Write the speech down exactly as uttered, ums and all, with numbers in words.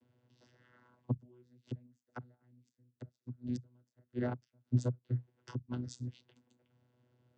Obwohl sich längst alle einig sind, dass man die Sommerzeit wieder abschaffen sollte, tut man es nicht.